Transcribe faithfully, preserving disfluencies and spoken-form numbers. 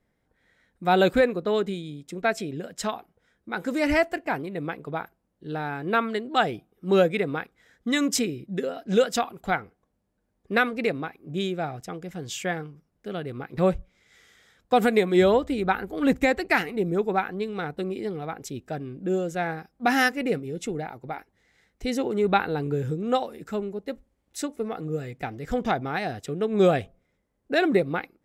Và lời khuyên của tôi thì chúng ta chỉ lựa chọn, bạn cứ viết hết tất cả những điểm mạnh của bạn là năm đến bảy, mười cái điểm mạnh, nhưng chỉ lựa, lựa chọn khoảng năm cái điểm mạnh ghi vào trong cái phần strength, tức là điểm mạnh thôi. Còn phần điểm yếu thì bạn cũng liệt kê tất cả những điểm yếu của bạn, nhưng mà tôi nghĩ rằng là bạn chỉ cần đưa ra ba cái điểm yếu chủ đạo của bạn. Thí dụ như bạn là người hướng nội, không có tiếp xúc với mọi người, cảm thấy không thoải mái ở chốn đông người. Đấy là một điểm mạnh.